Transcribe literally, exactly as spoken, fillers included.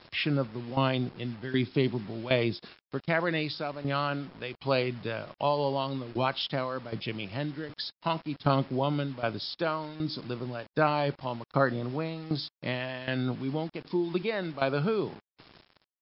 of the wine in very favorable ways. For Cabernet Sauvignon, they played uh, All Along the Watchtower by Jimi Hendrix, Honky Tonk Woman by the Stones, Live and Let Die, Paul McCartney and Wings, and We Won't Get Fooled Again by The Who.